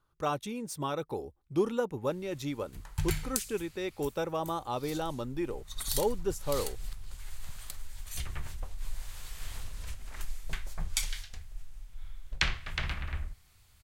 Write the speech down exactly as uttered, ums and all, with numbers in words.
પ્રાચીન સ્મારકો, દુર્લભ વન્ય જીવન, ઉત્કૃષ્ટ રીતે કોતરવામાં આવેલાં મંદિરો, બૌદ્ધ સ્થળો.